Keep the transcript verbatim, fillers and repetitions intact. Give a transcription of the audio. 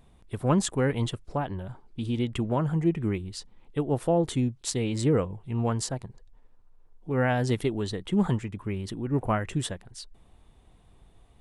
If one square inch of platina be heated to one hundred degrees, it will fall to, say, zero in one second, whereas if it was at two hundred degrees, it would require two seconds.